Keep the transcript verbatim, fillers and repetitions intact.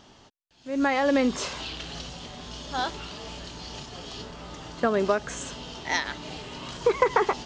I'm in my element. Huh? Filming books. Yeah.